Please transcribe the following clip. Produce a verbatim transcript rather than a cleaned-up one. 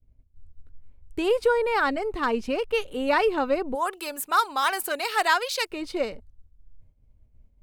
તે જોઈને આનંદ થાય છે કે એ આઈ હવે બોર્ડ ગેમ્સમાં માણસોને હરાવી શકે છે.